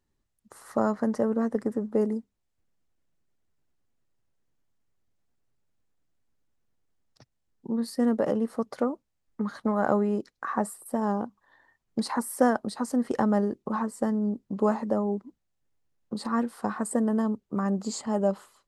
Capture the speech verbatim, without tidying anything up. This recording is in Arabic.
ف... فانت اول واحدة جت في بالي. بص انا بقالي فترة مخنوقة قوي، حاسة مش حاسة مش حاسة ان في امل، وحاسة إن بوحدة، ومش عارفة، حاسة ان انا ما عنديش هدف.